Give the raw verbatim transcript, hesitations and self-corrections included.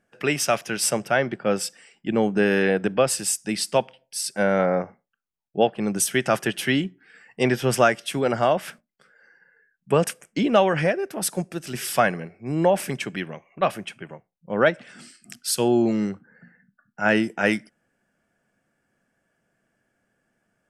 place after some time because you know the the buses they stopped uh, walking on the street after three, and it was like two and a half. But in our head, it was completely fine, man. Nothing to be wrong. Nothing to be wrong. All right. So I I